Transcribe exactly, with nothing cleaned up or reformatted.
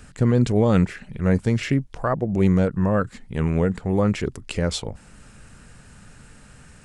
come into lunch, and I think she probably met Mark and went to lunch at the castle.